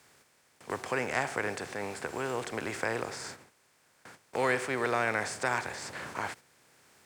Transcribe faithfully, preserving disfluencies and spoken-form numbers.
we're putting effort into things that will ultimately fail us. Or if we rely on our status, our